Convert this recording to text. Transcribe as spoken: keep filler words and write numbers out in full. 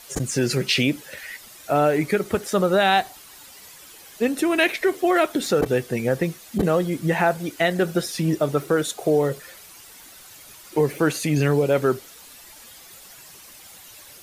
licenses were cheap. Uh, you could have put some of that into an extra four episodes, I think. I think, you know, you, you have the end of the se- of the first core or first season or whatever